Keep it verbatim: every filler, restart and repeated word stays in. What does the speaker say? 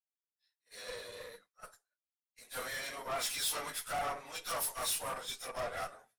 É, então eu acho que isso vai modificar muito as formas de trabalhar, né?